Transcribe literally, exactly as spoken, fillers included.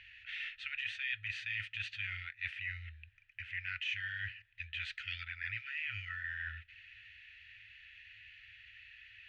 So would you say it'd be safe just to, if you if you're not sure, and just call it in anyway, or?